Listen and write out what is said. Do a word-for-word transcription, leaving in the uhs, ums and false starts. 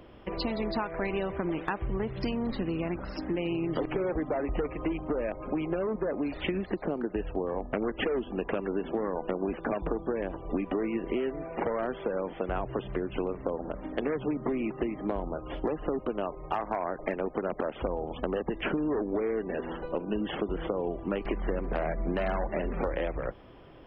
Changing Talk Radio, from the uplifting to the unexplained. Okay, everybody, take a deep breath. We know that we choose to come to this world, and we're chosen to come to this world, and we've come for breath. We breathe in for ourselves and out for spiritual unfoldment. And as we breathe these moments, let's open up our heart and open up our souls, and let the true awareness of News for the Soul make its impact now and forever.